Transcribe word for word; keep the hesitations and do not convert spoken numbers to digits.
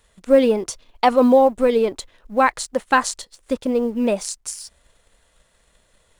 Brilliant, ever more brilliant, waxed the fast-thickening mists.